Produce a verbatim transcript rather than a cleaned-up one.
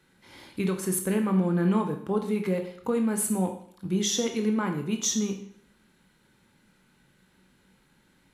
I dok se spremamo na nove podvige kojima smo više ili manje vični,